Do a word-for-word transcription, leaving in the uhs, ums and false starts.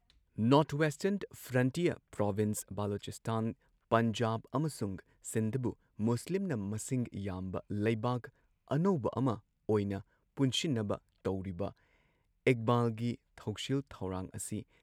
north western Frontier province, Baluchistan, Punjab ꯑꯃꯁꯨꯡ ꯁꯤꯟꯙꯕꯨ ꯃꯨꯁꯂꯤꯝꯅ ꯃꯁꯤꯡ ꯌꯥꯝꯕ ꯂꯩꯕꯥꯛ ꯑꯅꯧꯕ ꯑꯃ ꯑꯣꯏꯅ ꯄꯨꯟꯁꯤꯟꯅꯕ ꯇꯧꯔꯤꯕ ꯏꯛꯕꯥꯜꯒꯤ ꯊꯧꯁꯤꯜ ꯊꯧꯔꯥꯡ ꯑꯁꯤ